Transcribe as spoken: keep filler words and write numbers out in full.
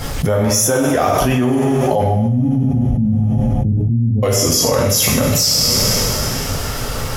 Vermicelli a trio of voices or instruments.